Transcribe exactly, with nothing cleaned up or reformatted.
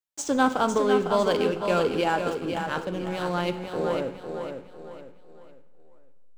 just enough unbelievable that you would go, yeah, this wouldn't happen in real life, or